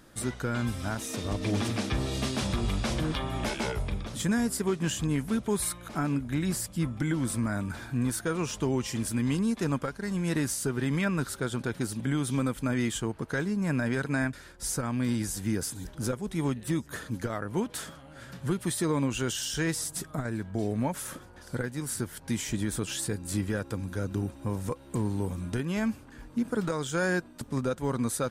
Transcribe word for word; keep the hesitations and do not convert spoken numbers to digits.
Музыка на свободе. Начинает сегодняшний выпуск английский блюзмен. Не скажу, что очень знаменитый, но, по крайней мере, из современных, скажем так, из блюзменов новейшего поколения, наверное, самый известный. Зовут его Дюк Гарвуд. Выпустил он уже шесть альбомов. Родился в тысяча девятьсот шестьдесят девятом году в Лондоне и продолжает плодотворно сотрудничать